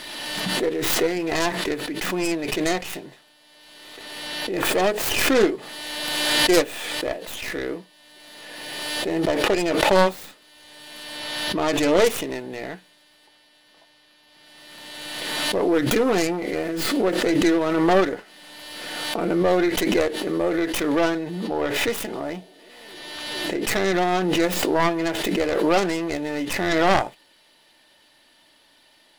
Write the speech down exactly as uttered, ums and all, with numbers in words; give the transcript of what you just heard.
that is staying active between the connection. If that's true, if that's true, then by putting a pulse modulation in there, what we're doing is what they do on a motor. On a motor, to get the motor to run more efficiently, they turn it on just long enough to get it running, and then they turn it off.